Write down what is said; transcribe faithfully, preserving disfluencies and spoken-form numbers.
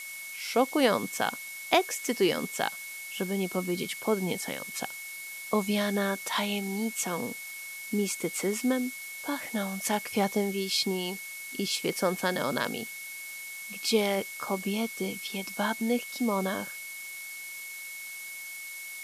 szokująca, ekscytująca, żeby nie powiedzieć podniecająca, owiana tajemnicą, mistycyzmem, pachnąca kwiatem wiśni i świecąca neonami, gdzie kobiety w jedwabnych kimonach